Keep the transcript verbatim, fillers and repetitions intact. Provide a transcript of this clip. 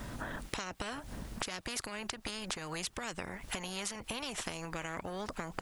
Papa, Jappy's going to be Joey's brother, and he isn't anything but our old uncle.